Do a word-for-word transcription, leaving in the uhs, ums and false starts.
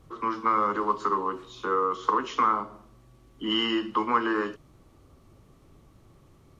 Нужно релоцировать срочно. И думали...